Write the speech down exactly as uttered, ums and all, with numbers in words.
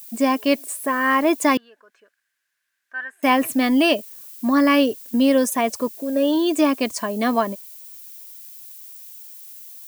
Jacket साह्रै चाहिएको थियो, तर सेल्सम्यानले मलाई मेरो साइजको कुनै ज्याकेट छैन भने।